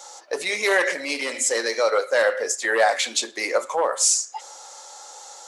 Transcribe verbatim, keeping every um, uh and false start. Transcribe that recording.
If you hear a comedian say they go to a therapist, your reaction should be, of course.